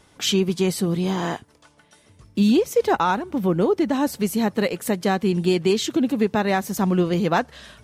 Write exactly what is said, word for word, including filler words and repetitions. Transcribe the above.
ශ්‍රී විජේසූරිය ඊයේ සිට ආරම්භ වුණු දෙදහස් විසිහතර එක්සත් ජාතීන්ගේ දේශගුණික විපර්යාස සමුළුවේ හෙවත්